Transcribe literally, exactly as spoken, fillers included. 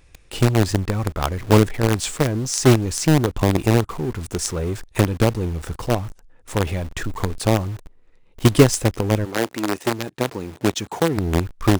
King was in doubt about it. One of Herod's friends, seeing a seam upon the inner coat of the slave, and a doubling of the cloth, for he had two coats on, he guessed that the letter might be within that doubling, which accordingly proved